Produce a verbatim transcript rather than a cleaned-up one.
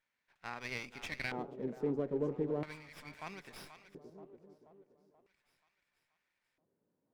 Uh, but yeah, you can check it out. It seems like a lot of people are having some fun with this.